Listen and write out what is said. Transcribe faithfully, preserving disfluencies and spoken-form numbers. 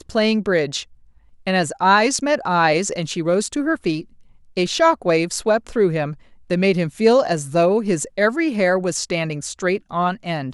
playing bridge. And as eyes met eyes and she rose to her feet, a shockwave swept through him that made him feel as though his every hair was standing straight on end.